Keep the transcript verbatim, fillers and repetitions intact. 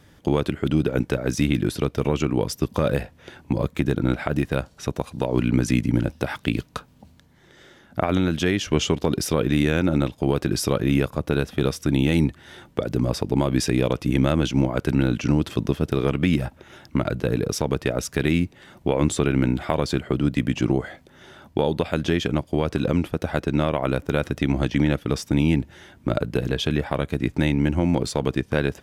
قوات الحدود عن تعزيه لأسرة الرجل وأصدقائه، مؤكدا أن الحادثة ستخضع للمزيد من التحقيق. أعلن الجيش والشرطة الإسرائيليان أن القوات الإسرائيلية قتلت فلسطينيين بعدما صدما بسيارتهما مجموعة من الجنود في الضفة الغربية، مع أداء الإصابة عسكري وعنصر من حرس الحدود بجروح. وأوضح الجيش أن قوات الأمن فتحت النار على ثلاثة مهاجمين فلسطينيين، ما أدى إلى شل حركة اثنين منهم وإصابة الثالث